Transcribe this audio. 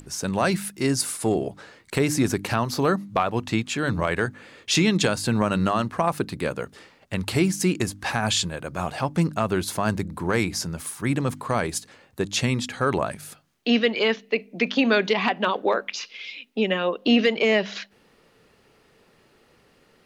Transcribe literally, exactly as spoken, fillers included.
And life is full. Casey is a counselor, Bible teacher, and writer. She and Justin run a nonprofit together. And Casey is passionate about helping others find the grace and the freedom of Christ that changed her life. Even if the, the chemo had not worked, you know, even if